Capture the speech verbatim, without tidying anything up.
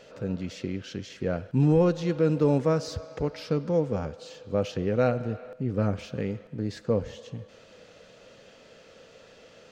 ten dzisiejszy świat. Młodzi będą was potrzebować, waszej rady i waszej bliskości.